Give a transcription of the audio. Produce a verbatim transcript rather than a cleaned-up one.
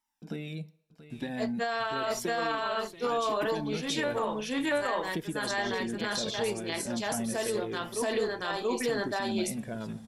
Это то, что мы живем, живем, это наша жизнь, а сейчас абсолютно, абсолютно обрублено, да, есть